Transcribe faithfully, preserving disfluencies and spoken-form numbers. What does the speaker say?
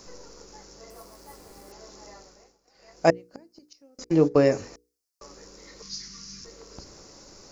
А река течет в любэ.